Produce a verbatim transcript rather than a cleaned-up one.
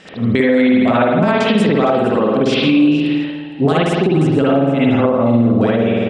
buried by, well, I shouldn't say by the book, but she likes things done in her own way.